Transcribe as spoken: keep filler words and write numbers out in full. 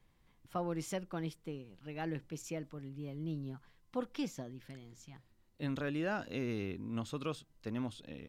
favorecer con este regalo especial por el Día del Niño. ¿Por qué esa diferencia? En realidad, eh, nosotros tenemos eh,